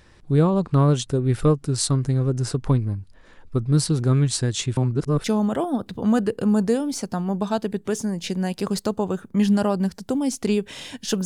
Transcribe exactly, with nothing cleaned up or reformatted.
We all acknowledged that we felt this something of a disappointment, but Missus Gummidge said she found this. Чого ми робимо? Тобто ми, ми дивимося, там, ми багато підписані чи на якихось топових міжнародних тату-майстрів, щоб